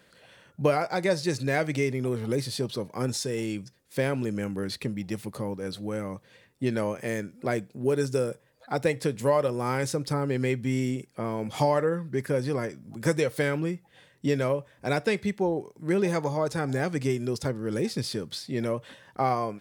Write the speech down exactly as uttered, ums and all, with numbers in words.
But I, I guess just navigating those relationships of unsaved family members can be difficult as well, you know, and like, what is the, I think to draw the line sometime it may be um, harder because you're like, because they're family, you know, and I think people really have a hard time navigating those type of relationships, you know. Um,